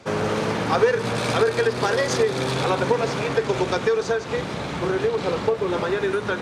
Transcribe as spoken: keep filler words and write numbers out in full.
A ver, a ver qué les parece. A lo mejor la siguiente convocatoria, ¿sabes qué? Nos reunimos a las cuatro de la mañana y no entran